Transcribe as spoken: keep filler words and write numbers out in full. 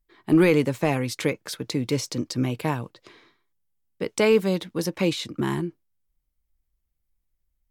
and really the fairy's tricks were too distant to make out. But David was a patient man.